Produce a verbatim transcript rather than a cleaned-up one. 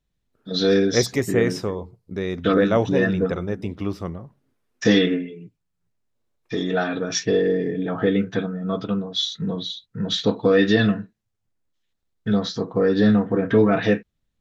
Es Entonces, que es eh, eso, del, yo lo del auge del entiendo. internet incluso, ¿no? Sí, sí, la verdad es que el auge del internet nosotros nos, nos, nos tocó de lleno. Nos tocó de lleno, por ejemplo, jugar G T A.